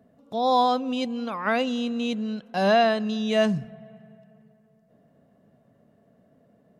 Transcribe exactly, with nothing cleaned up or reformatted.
min aynin aniyah